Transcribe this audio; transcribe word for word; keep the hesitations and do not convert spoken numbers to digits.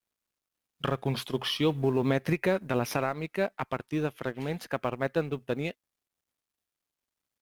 Reconstrucció volumètrica de la ceràmica a partir de fragments que permeten d'obtenir